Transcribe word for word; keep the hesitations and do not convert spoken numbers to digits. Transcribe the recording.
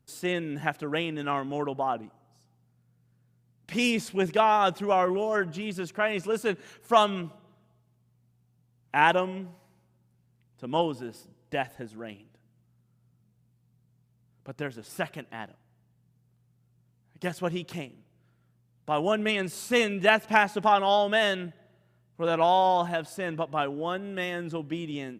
sin have to reign in our mortal bodies. Peace with God through our Lord Jesus Christ. Listen, from Adam to Moses, death has reigned. But there's a second Adam. Guess what? He came. By one man's sin, death passed upon all men, for that all have sinned. But by one man's obedience,